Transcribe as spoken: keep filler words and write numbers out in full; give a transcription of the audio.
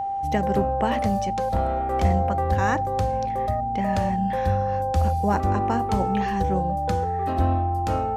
sudah berubah dan dan pekat dan apa baunya harum.